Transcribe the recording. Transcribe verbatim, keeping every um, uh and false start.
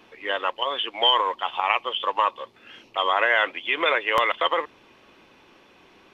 Η αναπόθεση μόνο καθαρά των στρωμάτων, τα βαρέα αντικείμενα και όλα αυτά πρέπει